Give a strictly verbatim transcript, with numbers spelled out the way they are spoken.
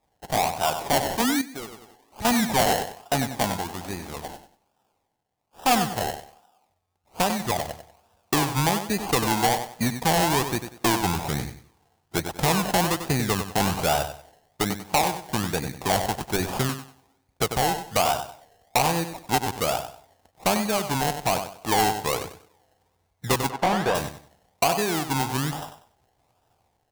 Part of Furniture, Hanko Ensemble Division. Hanko. Hanko is multicellular eukaryotic organism that comes from the kingdom fungi, but it has three classification, proposed by Alex Rutherford, Phylogenetic Chlorophyll. The respondents are the organisms